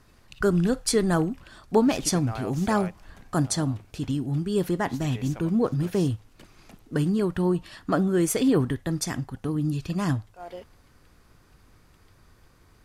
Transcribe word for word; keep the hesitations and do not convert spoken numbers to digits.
Cơm nước chưa nấu, bố mẹ chồng thì ốm đau, còn chồng thì đi uống bia với bạn bè đến tối muộn mới về. Bấy nhiêu thôi, mọi người sẽ hiểu được tâm trạng của tôi như thế nào.